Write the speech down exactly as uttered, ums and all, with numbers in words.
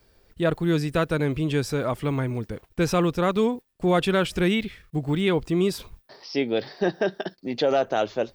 Iar curiozitatea ne împinge să aflăm mai multe. Te salut, Radu, cu aceleași trăiri, bucurie, optimism? Sigur, niciodată altfel.